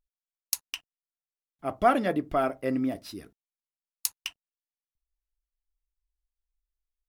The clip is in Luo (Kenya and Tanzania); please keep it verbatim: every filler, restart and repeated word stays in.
Apar nyadipar en mia achiel.